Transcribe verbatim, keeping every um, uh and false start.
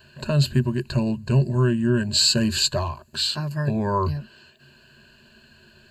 Sometimes people get told, don't worry, you're in safe stocks. I've heard. Or, yep.